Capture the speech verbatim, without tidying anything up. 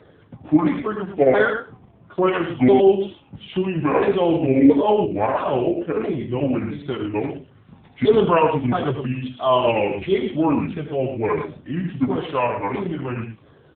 Pretty freaking fire. Clams, goals, shooting browns, all gold. Oh, wow, okay. No way to set it up. Jalen Brown to the second beach. Uh, James Worthy, tenth off West. eighty-two shot, not even ready.